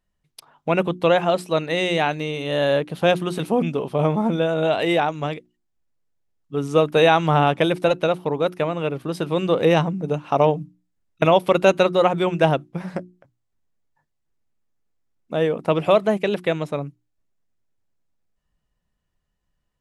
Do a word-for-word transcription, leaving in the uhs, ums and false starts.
وانا كنت رايح اصلا ايه يعني، آه، كفايه فلوس الفندق فاهم. لا لا، ايه يا عم هج... بالظبط، ايه يا عم هكلف تلات آلاف خروجات كمان غير فلوس الفندق؟ ايه يا عم ده حرام. انا اوفر تلات آلاف دول راح بيهم دهب. ايوه، طب الحوار ده هيكلف كام مثلا؟